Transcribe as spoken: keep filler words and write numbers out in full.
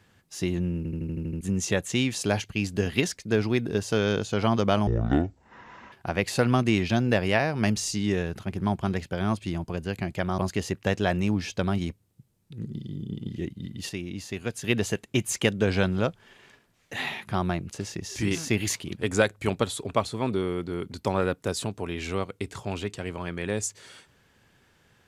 c'est une initiative slash prise de risque de jouer de ce, ce genre de ballon-là. Avec seulement des jeunes derrière, même si euh, tranquillement on prend de l'expérience, puis on pourrait dire qu'un Camara, je pense que c'est peut-être l'année où justement il, est, il, il, il, s'est, il s'est retiré de cette étiquette de jeune-là. Quand même, c'est, c'est, puis, c'est risqué. Là. Exact. Puis on parle, on parle souvent de, de, de temps d'adaptation pour les joueurs étrangers qui arrivent en M L S.